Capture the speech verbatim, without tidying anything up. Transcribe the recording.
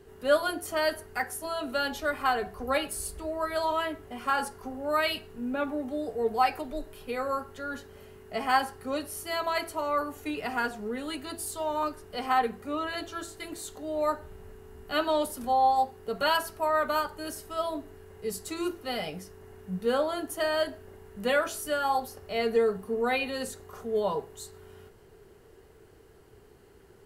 Bill and Ted's Excellent Adventure had a great storyline. It has great, memorable, or likable characters. It has good cinematography. It has really good songs. It had a good, interesting score. And most of all, the best part about this film is two things. Bill and Ted, themselves, and their greatest quotes.